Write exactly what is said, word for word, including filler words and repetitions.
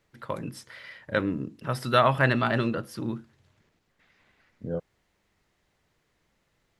Coins. Ähm, hast du da auch eine Meinung dazu? Ja.